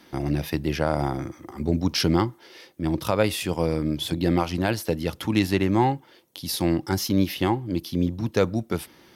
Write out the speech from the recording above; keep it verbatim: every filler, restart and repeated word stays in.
On a fait déjà un, un bon bout de chemin, mais on travaille sur euh, ce gain marginal, c'est-à-dire tous les éléments qui sont insignifiants, mais qui mis bout à bout peuvent